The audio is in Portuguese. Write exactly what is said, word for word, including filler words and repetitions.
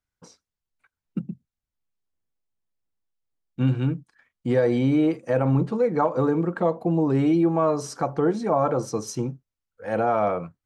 Uhum. E aí era muito legal. Eu lembro que eu acumulei umas quatorze horas, assim. Era.